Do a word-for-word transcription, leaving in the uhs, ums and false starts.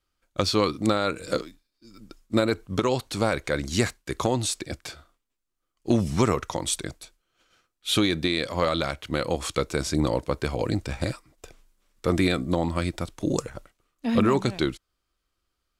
Alltså när, när ett brott verkar jättekonstigt, oerhört konstigt, så är det, har jag lärt mig ofta, en signal på att det har inte hänt. Utan det är, någon har hittat på det här. Jag har du råkat ut?